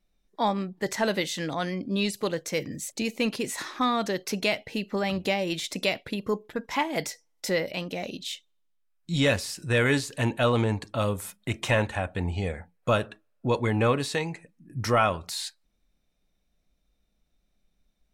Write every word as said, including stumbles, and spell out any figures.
on the television, on news bulletins? Do you think it's harder to get people engaged, to get people prepared to engage? Yes, there is an element of it can't happen here. But what we're noticing, droughts,